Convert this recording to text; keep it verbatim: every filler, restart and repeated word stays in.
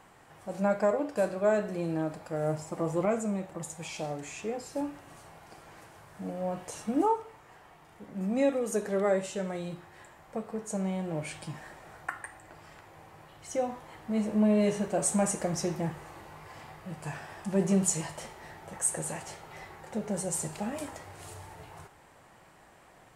Одна короткая, другая длинная, такая с разрезами, просвещающаяся. Вот. Но в меру закрывающие мои покоцанные ножки. Все. Мы, мы это, с Масиком сегодня это, в один цвет, так сказать. Кто-то засыпает.